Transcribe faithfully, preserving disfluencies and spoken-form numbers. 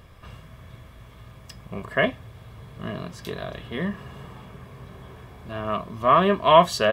Okay. Alright, let's get out of here. Now, volume offset.